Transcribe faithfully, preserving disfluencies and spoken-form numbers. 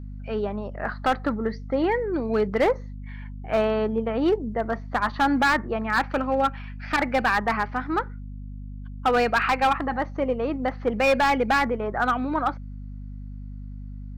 يعني اخترت بلوستين ودرس آه للعيد ده، بس عشان بعد يعني عارفه اللي هو خارجه بعدها، فاهمه؟ هو يبقى حاجه واحده بس للعيد، بس الباقي بقى اللي بعد العيد. انا عموما اصلا